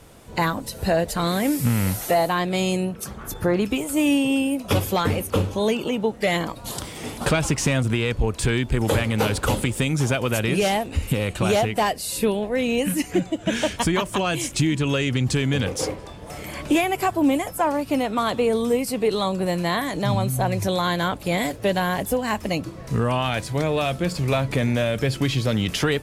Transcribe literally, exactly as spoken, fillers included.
out per time. Mm. But, I mean, it's pretty busy. The flight is completely booked out. Classic sounds of the airport too, people banging those coffee things. Is that what that is? Yep. Yeah, classic. Yep, that sure is. So your flight's due to leave in two minutes? Yeah, in a couple minutes. I reckon it might be a little bit longer than that. No one's starting to line up yet, but uh, it's all happening. Right. Well, uh, best of luck and uh, best wishes on your trip.